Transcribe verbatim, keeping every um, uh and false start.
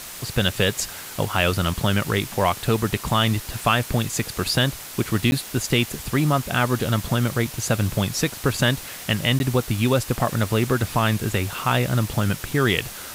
benefits. Ohio's unemployment rate for October declined to five point six percent, which reduced the state's three-month average unemployment rate to seven point six percent and ended what the U S Department of Labor defines as a high unemployment period.